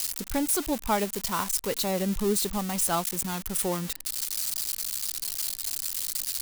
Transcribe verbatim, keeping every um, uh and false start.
The principal part of the task which I had imposed upon myself is now performed.